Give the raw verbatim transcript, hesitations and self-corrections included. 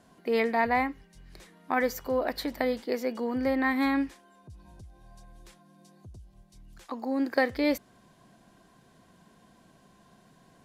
तेल डाला है और इसको अच्छी तरीके से गूंद लेना है। और गूंद करके